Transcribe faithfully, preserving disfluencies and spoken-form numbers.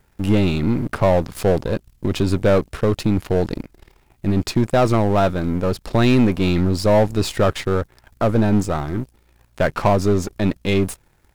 game called Fold It, which is about protein folding. And in two thousand eleven, those playing the game resolved the structure of an enzyme that causes an AIDS